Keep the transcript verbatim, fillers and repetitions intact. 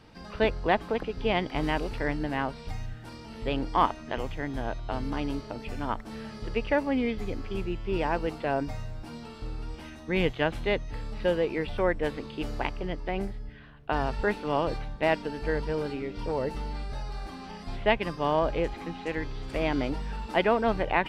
click, left click again, and that'll turn the mouse thing off. That'll turn the uh, mining function off. So be careful when you're using it in PvP. I would um, readjust it so that your sword doesn't keep whacking at things. Uh, first of all, it's bad for the durability of your sword. Second of all, it's considered spamming. I don't know if it actually